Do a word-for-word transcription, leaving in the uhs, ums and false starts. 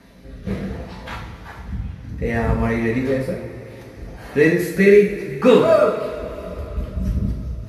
এয়া আমাৰ ৰেডি হৈ আছে। ৰেডি, ষ্টেডি, গো।